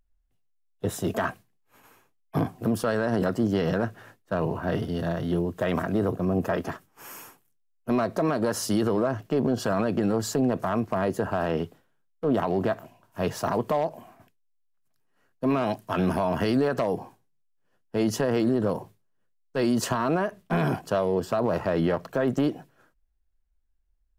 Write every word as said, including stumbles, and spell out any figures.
嘅時間。咁、嗯、所以咧有啲嘢咧就係誒要計埋呢度咁樣計㗎。咁啊今日嘅市道咧，基本上咧見到升嘅板塊就係都有嘅，係稍多。咁啊銀行喺呢一度，汽車喺呢度，地產咧就稍微係弱雞啲。